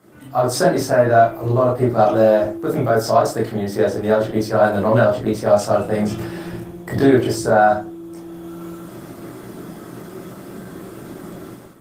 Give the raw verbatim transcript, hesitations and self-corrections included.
I'd certainly say that a lot of people out there, within both sides, the community as in the L G B T I and the non-L G B T I side of things, could do with just uh,